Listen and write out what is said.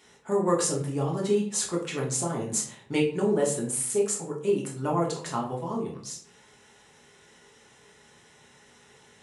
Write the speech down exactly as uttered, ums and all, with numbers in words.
Her works on theology, scripture and science make no less than six or eight large octavo volumes.